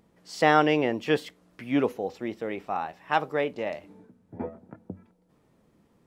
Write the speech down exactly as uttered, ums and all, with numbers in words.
sounding and just beautiful three thirty-five. Have a great day.